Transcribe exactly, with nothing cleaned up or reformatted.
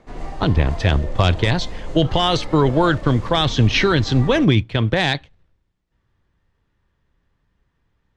On Downtown, the podcast, we'll pause for a word from Cross Insurance, and when we come back,